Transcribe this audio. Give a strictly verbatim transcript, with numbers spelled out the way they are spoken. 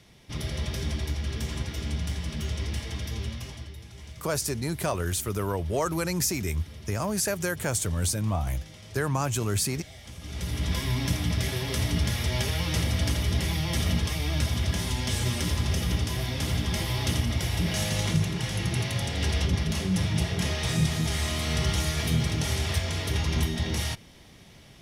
Requested new colors for their award-winning seating, they always have their customers in mind. Their modular seating.